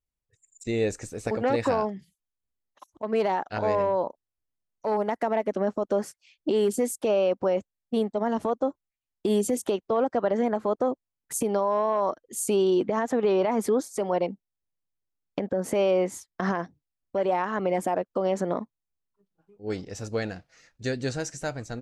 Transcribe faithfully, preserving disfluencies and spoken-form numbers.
Sí, es que está está Uno compleja. con, o mira, A ver, o, o una cámara que tome fotos y dices que, pues, sin tomas la foto y dices que todos los que aparecen en la foto, si no, si dejan sobrevivir a Jesús, se mueren. Entonces, ajá, podrías amenazar con eso, ¿no? uy, esa es buena. Yo, yo sabes que estaba pensando